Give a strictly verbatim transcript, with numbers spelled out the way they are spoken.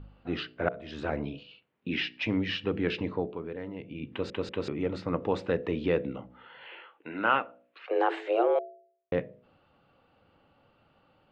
Radiš, radiš za njih. I čim više dobiješ njihovo povjerenje i to, to, to jednostavno postajete jedno. Na, na filmu je